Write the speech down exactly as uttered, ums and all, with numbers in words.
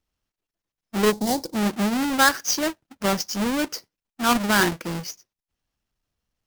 Lit net oan ien wachtsje watst hjoed noch dwaan kinst.